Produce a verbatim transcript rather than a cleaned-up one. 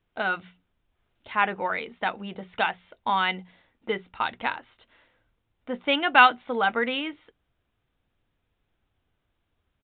of categories that we discuss on this podcast. The thing about celebrities